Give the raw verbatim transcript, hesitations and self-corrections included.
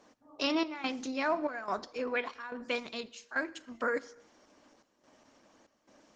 In an ideal world, it would have been a church birth.